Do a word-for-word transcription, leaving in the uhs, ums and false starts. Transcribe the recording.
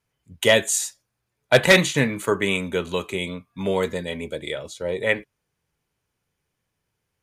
gets attention for being good looking more than anybody else, right? And